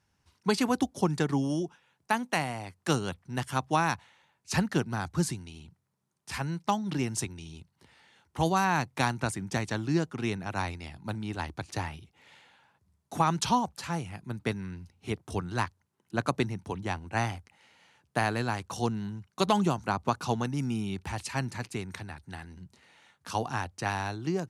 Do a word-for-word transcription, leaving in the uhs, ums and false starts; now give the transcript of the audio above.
ไม่ใช่ว่าทุกคนจะรู้ตั้งแต่เกิดนะครับว่าฉันเกิดมาเพื่อสิ่งนี้ฉันต้องเรียนสิ่งนี้เพราะว่าการตัดสินใจจะเลือกเรียนอะไรเนี่ยมันมีหลายปัจจัยความชอบใช่ฮะมันเป็นเหตุผลหลักแล้วก็เป็นเหตุผลอย่างแรกแต่หลายๆคนก็ต้องยอมรับว่าเขาไม่ได้มีแพชชั่นชัดเจนขนาดนั้นเขาอาจจะเลือก